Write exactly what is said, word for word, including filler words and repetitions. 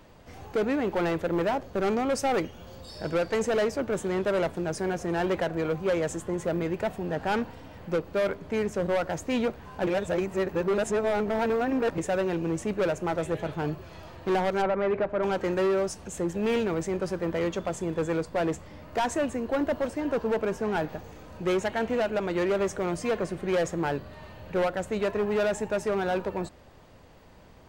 que viven con la enfermedad, pero no lo saben. La advertencia la hizo el presidente de la Fundación Nacional de Cardiología y Asistencia Médica, Fundacam, doctor Tirso Roa Castillo, al realizada en el municipio de Las Matas de Farfán. En la jornada médica fueron atendidos seis mil novecientos setenta y ocho pacientes, de los cuales casi el cincuenta por ciento tuvo presión alta. De esa cantidad, la mayoría desconocía que sufría ese mal. Roa Castillo atribuyó la situación al alto consumo